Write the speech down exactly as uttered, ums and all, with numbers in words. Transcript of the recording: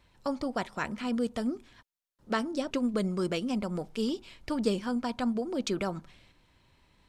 Ông thu hoạch khoảng hai mươi tấn, bán giá trung bình mười bảy nghìn đồng một ký, thu về hơn ba trăm bốn mươi triệu đồng.